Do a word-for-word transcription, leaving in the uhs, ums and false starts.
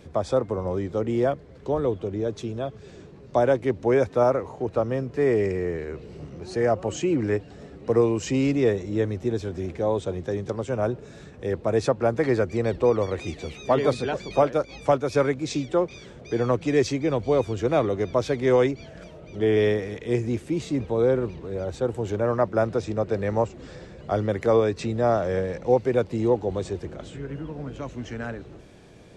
pasar por una auditoría con la autoridad china para que pueda estar justamente, eh, sea posible producir y, y emitir el certificado sanitario internacional eh, para esa planta que ya tiene todos los registros. Falta, falta, falta ese requisito, pero no quiere decir que no pueda funcionar. Lo que pasa es que hoy eh, es difícil poder eh, hacer funcionar una planta si no tenemos al mercado de China eh, operativo, como es este caso. ¿El frigorífico comenzó a funcionar?